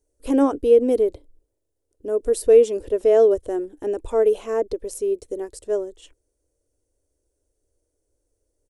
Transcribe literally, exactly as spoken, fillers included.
cannot be admitted." No persuasion could avail with them, and the party had to proceed to the next village.